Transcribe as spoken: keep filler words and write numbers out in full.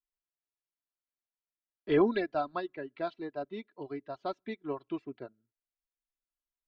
Ehun eta hamaika ikasleetatik hogeita zazpik lortu zuten.